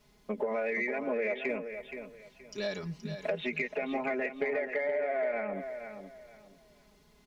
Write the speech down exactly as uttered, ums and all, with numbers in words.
con la debida moderación. Claro, claro. Así que estamos a la espera acá